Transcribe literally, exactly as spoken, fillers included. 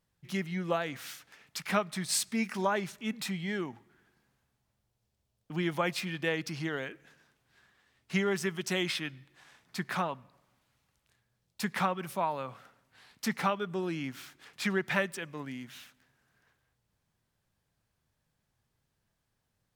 give you life, to come to speak life into you. We invite you today to hear it. Hear his invitation to come, to come and follow, to come and believe, to repent and believe.